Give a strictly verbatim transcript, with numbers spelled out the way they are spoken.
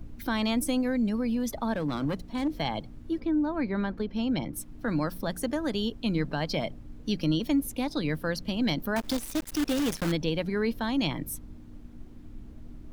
Financing your new or used auto loan with PenFed, you can lower your monthly payments for more flexibility in your budget. You can even schedule your first payment for up to sixty days from the date of your refinance.